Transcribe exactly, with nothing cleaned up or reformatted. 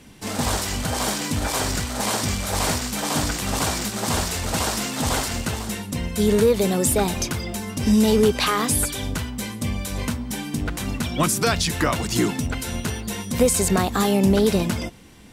We live in Ozette. May we pass? What's that you got with you? This is my Iron Maiden.